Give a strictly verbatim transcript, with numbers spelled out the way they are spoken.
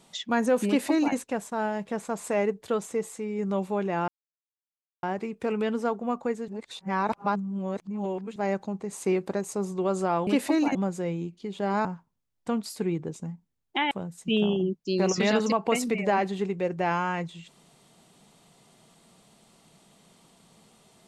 Mas eu fiquei Muito feliz complexo. que essa, que essa série trouxe esse novo olhar e pelo menos alguma coisa de vai acontecer para essas duas almas. Fiquei Muito complexo. feliz aí que já estão destruídas, né? É, Infância, então, sim, sim, pelo isso já menos se uma perdeu. possibilidade de liberdade.